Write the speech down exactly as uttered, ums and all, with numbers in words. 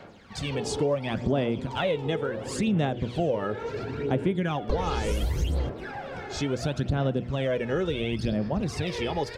team and scoring at Blake. I had never seen that before. I figured out why she was such a talented player at an early age, and I want to say she almost